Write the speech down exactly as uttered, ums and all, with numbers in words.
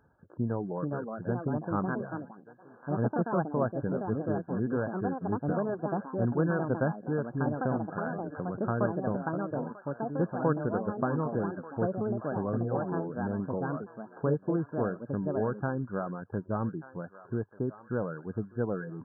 Kino Lorber, presenting Tommy Gun, an official selection of this year's new director's new film, and winner of the Best European Film Prize from Locarno Film Festival. This portrait of the final days of Portuguese colonial rule in Angola playfully swerves from wartime drama to zombie flick to escape thriller with exhilarating